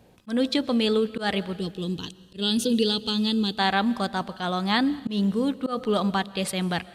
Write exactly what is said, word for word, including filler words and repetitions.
menuju pemilu dua ribu dua puluh empat berlangsung di lapangan Mataram, Kota Pekalongan, Minggu dua puluh empat Desember.